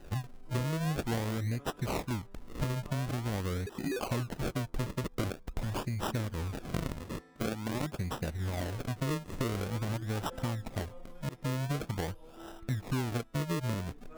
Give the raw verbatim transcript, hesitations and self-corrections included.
Women that lie next to sleep, pointing the water, consciously persistent, passing shadows. When looking at it all, observe further and obvious contact, is invisible, and feel that every minute